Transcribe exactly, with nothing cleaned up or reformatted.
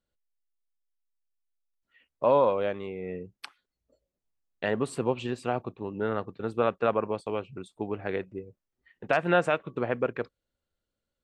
اه يعني يعني بص بابجي دي الصراحه كنت مدمن. انا كنت ناس بلعب بتلعب اربع صوابع عشان السكوب والحاجات دي يعني. انت عارف ان انا ساعات كنت بحب اركب